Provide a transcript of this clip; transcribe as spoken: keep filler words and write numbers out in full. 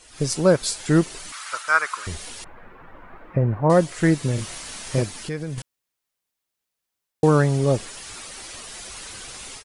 His lips drooped pathetically, and hard treatment had given him a worrying look.